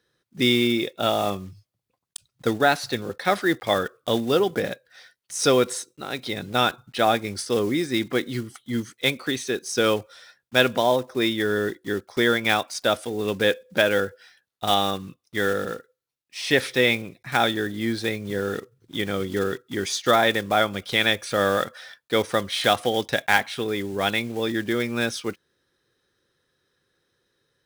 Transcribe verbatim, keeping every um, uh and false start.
the um, the rest and recovery part a little bit. So it's again not jogging slow easy, but you've you've increased it so metabolically you're you're clearing out stuff a little bit better. Um, you're shifting how you're using your you know your your stride and biomechanics are go from shuffle to actually running while you're doing this, which